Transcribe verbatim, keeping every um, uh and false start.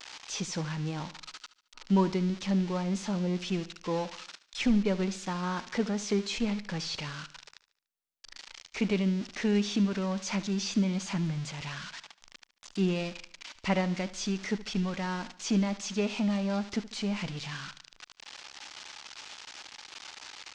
치소하며 모든 견고한 성을 비웃고 흉벽을 쌓아 그것을 취할 것이라. 그들은 그 힘으로 자기 신을 삼는 자라. 이에 바람같이 급히 몰아 지나치게 행하여 득죄하리라.